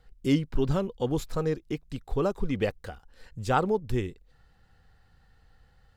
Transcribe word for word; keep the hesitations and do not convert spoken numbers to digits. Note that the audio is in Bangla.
এই প্রধান অবস্থানের একটি খোলাখুলি ব্যাখ্যা, যার মধ্যে